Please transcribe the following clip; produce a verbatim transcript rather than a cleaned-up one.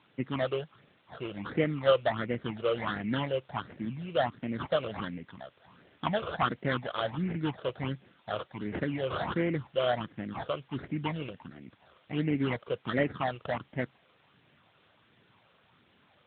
میکنه به خورشن یا به هدف اجرای اعمال تحصیلی و افغانستان لازم میکند. اما خارتاج عظیم گفته که از پروسه یا صلح در افغانستان پشتیبانی میکنند. او میگوید که طلای خان کارتک